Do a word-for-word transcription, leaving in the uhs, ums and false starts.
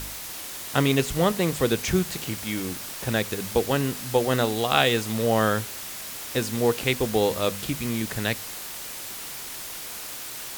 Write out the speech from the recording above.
I mean, it's one thing for the truth to keep you connected, but when but when a lie is more is more capable of keeping you connected.